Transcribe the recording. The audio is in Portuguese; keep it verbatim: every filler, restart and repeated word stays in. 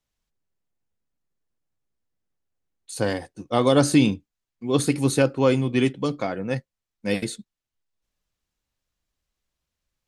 Certo. Agora sim, você que você atua aí no direito bancário, né? Não é isso?